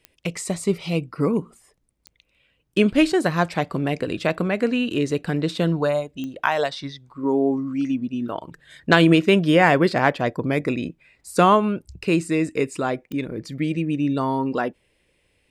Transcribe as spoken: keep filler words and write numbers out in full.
excessive hair growth. In patients that have trichomegaly, trichomegaly is a condition where the eyelashes grow really, really long. Now, you may think, yeah, I wish I had trichomegaly. Some cases, it's like, you know, it's really, really long. Like